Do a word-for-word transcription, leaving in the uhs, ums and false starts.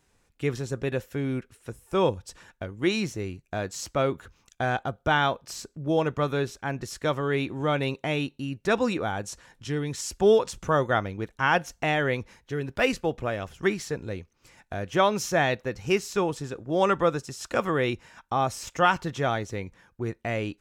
gives us a bit of food for thought. Reezy uh, spoke uh, about Warner Brothers and Discovery running A E W ads during sports programming, with ads airing during the baseball playoffs recently. Uh, John said that his sources at Warner Brothers Discovery are strategizing with A